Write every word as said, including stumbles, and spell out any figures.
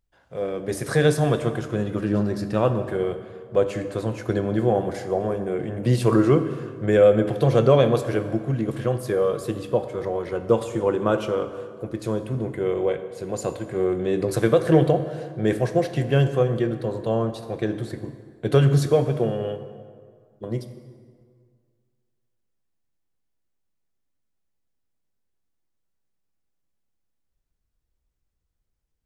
Euh, mais c'est très récent, moi, tu vois, que je connais League of Legends, et cetera. Donc, euh, bah, tu, de toute façon, tu connais mon niveau, hein. Moi, je suis vraiment une, une bille sur le jeu. Mais, euh, mais pourtant, j'adore. Et moi, ce que j'aime beaucoup de League of Legends, c'est euh, c'est l'e-sport. Tu vois, genre, j'adore suivre les matchs, euh, compétitions et tout. Donc, euh, ouais, c'est moi, c'est un truc. euh, mais donc, ça fait pas très longtemps. Mais franchement, je kiffe bien une fois une game de temps en temps, une petite ranked et tout, c'est cool. Et toi, du coup, c'est quoi un peu ton, ton X?